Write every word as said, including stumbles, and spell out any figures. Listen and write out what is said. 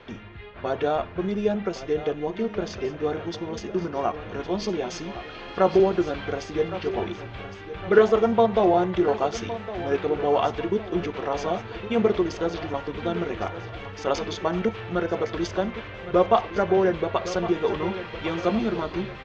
pada pemilihan presiden dan wakil presiden dua ribu sembilan belas itu menolak rekonsiliasi Prabowo dengan Presiden Jokowi. Berdasarkan pantauan di lokasi, mereka membawa atribut unjuk rasa yang bertuliskan sejumlah tuntutan mereka. Salah satu spanduk mereka bertuliskan, Bapak Prabowo dan Bapak Sandiaga Uno yang kami hormati,